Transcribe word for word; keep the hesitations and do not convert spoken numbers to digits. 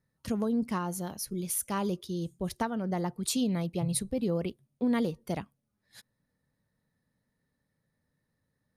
Trovò in casa, sulle scale che portavano dalla cucina ai piani superiori, una lettera.